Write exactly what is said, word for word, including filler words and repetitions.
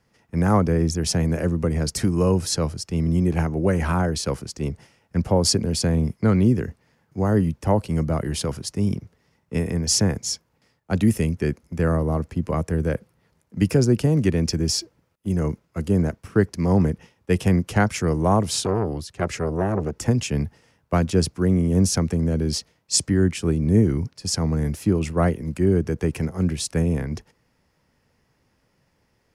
And nowadays they're saying that everybody has too low self-esteem and you need to have a way higher self-esteem. And Paul's sitting there saying, no, neither. Why are you talking about your self-esteem in, in a sense? I do think that there are a lot of people out there that, because they can get into this, you know, again, that pricked moment, they can capture a lot of souls, capture a lot of attention by just bringing in something that is spiritually new to someone and feels right and good that they can understand.